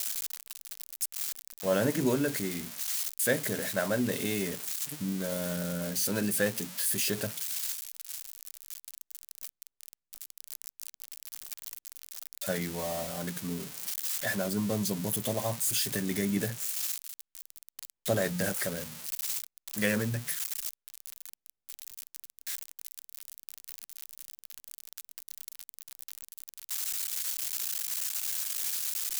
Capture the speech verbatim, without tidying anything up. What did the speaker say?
ولا ناجي بقول لك ايه؟ فاكر احنا عملنا ايه من آه، السنة اللي فاتت في الشتاء؟ ايوه عليك نور. احنا عايزين بقى نظبطه طلعة في الشتاء اللي جاي ده. طلع الدهب كمان. جاية منك.